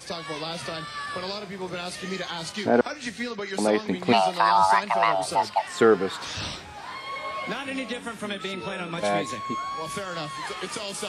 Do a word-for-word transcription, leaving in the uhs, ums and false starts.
Talk about last time, but a lot of people have been asking me to ask you, how did you feel about your song nice being used on the last Seinfeld episode? Serviced. Not any different from it being played on Much Music. Well, fair enough. It's, it's all